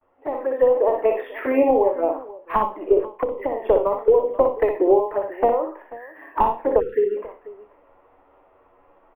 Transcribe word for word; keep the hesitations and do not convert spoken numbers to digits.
Represent an extreme weather have the potential not only to affect workers' health and productivity,